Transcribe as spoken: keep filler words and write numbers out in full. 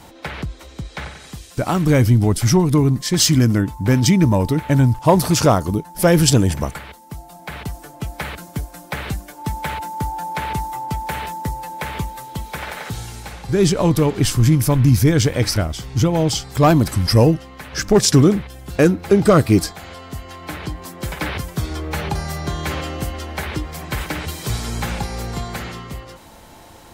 De aandrijving wordt verzorgd door een zescilinder benzinemotor en een handgeschakelde vijfversnellingsbak. Deze auto is voorzien van diverse extra's, zoals climate control, sportstoelen en een carkit.